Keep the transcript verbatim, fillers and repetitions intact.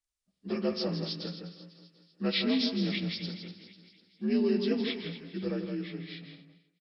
Драгоценности. Начнем с нежности. Милые девушки и дорогие женщины.